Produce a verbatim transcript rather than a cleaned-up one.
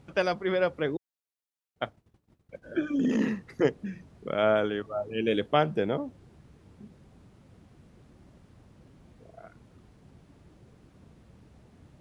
Esta es la primera pregunta. Vale, vale. El elefante, ¿no?